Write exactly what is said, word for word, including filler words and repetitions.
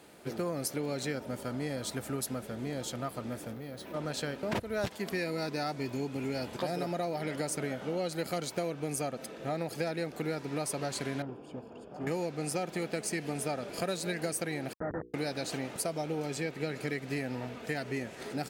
لتونس الواجهات ما فهمياش، الفلوس ما فهمياش، النقل ما فهمياش، فما شيء. كل واحد كيفاه، واحد عبي يدوب الواحد. انا مروح للقصرين، الواج اللي خرج توا بنزرت، انا مخذ عليهم كل واحد بلاصه ب عشرين ألف باش يخرج. هو بنزرتي وتاكسي بنزرت، خرج للقصرين كل واحد عشرين. سبع الواجهات قال كريكدين تاع بين.